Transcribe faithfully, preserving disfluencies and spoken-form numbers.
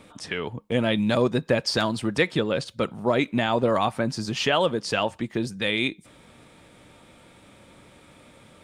to. And I know that that sounds ridiculous, but right now their offense is a shell of itself because they